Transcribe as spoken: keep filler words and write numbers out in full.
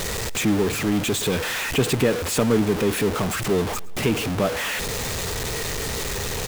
two or three just to just to get somebody that they feel comfortable taking. But